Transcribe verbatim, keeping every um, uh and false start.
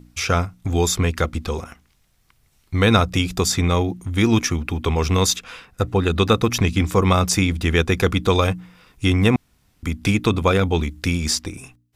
Ša v ôsmej kapitole. Mená týchto synov vylúčujú túto možnosť a podľa dodatočných informácií v deviatej kapitole je nemožné, aby títo dvaja boli tí istí.